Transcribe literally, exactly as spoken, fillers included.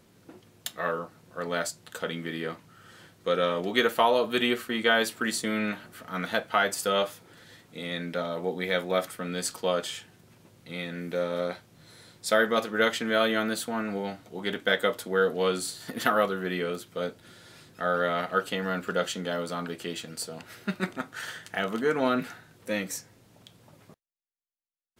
our our last cutting video. But uh, we'll get a follow-up video for you guys pretty soon on the het pied stuff and uh, what we have left from this clutch. And uh, sorry about the production value on this one. We'll we'll get it back up to where it was in our other videos, but our uh, our camera and production guy was on vacation. So have a good one. Thanks.